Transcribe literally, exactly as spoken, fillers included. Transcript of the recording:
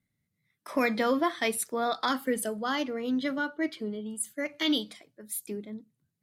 Cordova High School offers a wide range of opportunities for any type of student.